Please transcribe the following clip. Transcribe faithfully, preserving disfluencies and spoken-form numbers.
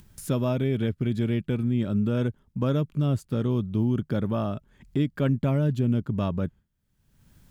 સવારે રેફ્રિજરેટરની અંદર બરફના સ્તરો દૂર કરવા એ કંટાળાજનક બાબત.